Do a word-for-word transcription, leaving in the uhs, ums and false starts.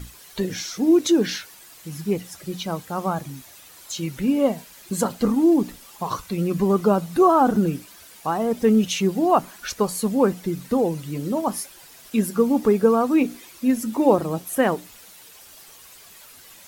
«Ты шутишь?» — зверь вскричал коварный. «Тебе за труд? Ах ты неблагодарный! А это ничего, что свой ты долгий нос из глупой головы из горла цел!»